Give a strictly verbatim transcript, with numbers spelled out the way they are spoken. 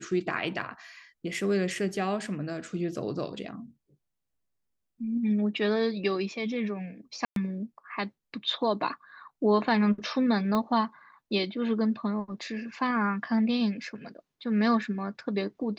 出去打一打，也是为了社交什么的，出去走走这样。嗯，我觉得有一些这种项目还不错吧。我反正出门的话，也就是跟朋友吃吃饭啊，看看电影什么的，就没有什么特别固